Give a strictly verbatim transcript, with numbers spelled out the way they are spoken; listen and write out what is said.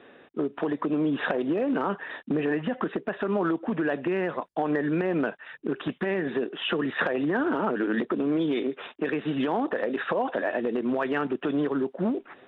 euh, pour l'économie israélienne, hein, mais j'allais dire que c'est pas seulement le coût de la guerre en elle-même euh, qui pèse sur l'israélien. Hein, le, l'économie est, est résiliente, elle est forte, elle a, elle a les moyens de tenir le coup.